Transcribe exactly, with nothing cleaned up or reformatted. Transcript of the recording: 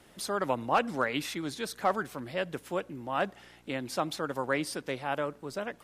sort of a mud race. She was just covered from head to foot in mud in some sort of a race that they had out. Was that at